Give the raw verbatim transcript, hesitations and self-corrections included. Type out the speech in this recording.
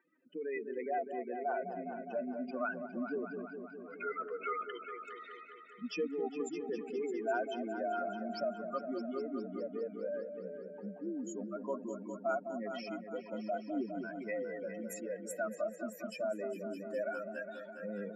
direttore delegato dell'A G I, Gianni Giovanni, buongiorno. Dicevo così perché l'A G I ha annunciato proprio ieri di aver eh, concluso un accordo di partnership con la I R N A, che è l'agenzia di stampa ufficiale di Teheran. Eh,